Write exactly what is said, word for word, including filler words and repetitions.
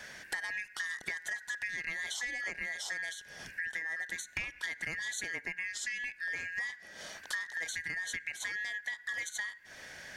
para buka di atas, tapi le relazioni, le relazioni della matrice E, le relazioni, le pensioni, le da, le relazioni personali, le sa